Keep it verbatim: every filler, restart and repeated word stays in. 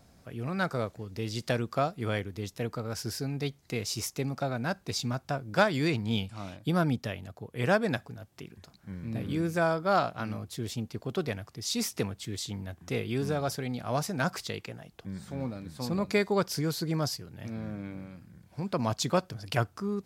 世の中がこうデジタル化、いわゆるデジタル化が進んでいってシステム化がなってしまったがゆえに、はい、今みたいなこう選べなくなっていると、うん、ユーザーがあの中心ということではなくてシステム中心になってユーザーがそれに合わせなくちゃいけないと、うん、そうなんです。その傾向が強すぎますよね。うん、本当は間違ってます。逆